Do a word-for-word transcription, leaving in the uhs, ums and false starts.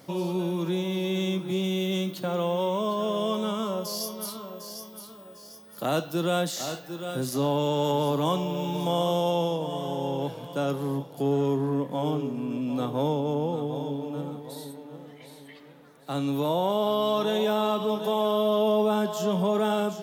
حوری بیکران است قدرش هزاران ماه در قرآن نهان است. انوار یبقا وجه رب